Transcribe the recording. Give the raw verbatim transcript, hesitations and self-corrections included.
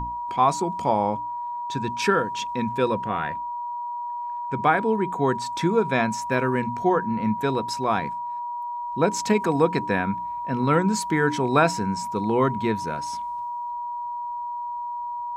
Apostle Paul to the church in Philippi. The Bible records two events that are important in Philip's life. Let's take a look at them and learn the spiritual lessons the Lord gives us.